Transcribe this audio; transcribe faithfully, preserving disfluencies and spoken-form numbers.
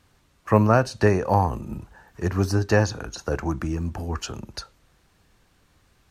From that day on, it was the desert that would be important.